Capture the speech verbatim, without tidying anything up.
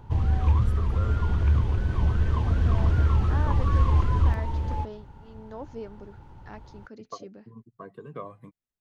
Ah, vai ter um parque também em novembro, aqui em Curitiba. O parque é legal, hein?